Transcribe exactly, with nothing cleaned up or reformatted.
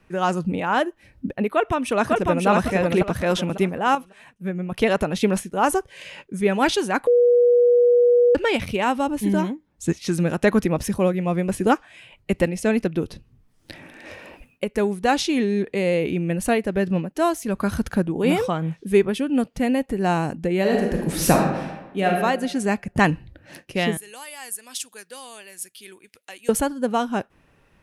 הסדרה הזאת מיד. אני כל פעם שולחת לבן אדם אחר, קליפ אחר שמתאים אליו, וממכרת אנשים לסדרה הזאת, והיא אמרה שזה היה כל... מה יחיה אהבה בסדרה? שזה מרתק אותי מה הפסיכולוגים אוהבים בסדרה, את הניסיון התאבדות. את העובדה שהיא מנסה להתאבד במטוס, היא לוקחת כדורים, והיא פשוט נותנת לדיילת את הקופסה. היא אהבה את זה שזה היה קטן. שזה לא היה איזה משהו גדול, איזה כאילו, היא עושה את הדבר